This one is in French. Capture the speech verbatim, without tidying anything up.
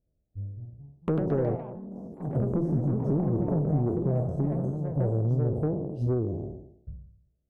La possibilité de calculer la prise par un numéro géant.